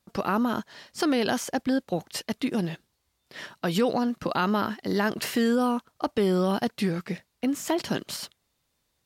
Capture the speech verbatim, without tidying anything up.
på Amager, som ellers er blevet brugt af dyrene. Og jorden på Amager er langt federe og bedre at dyrke end Saltholms.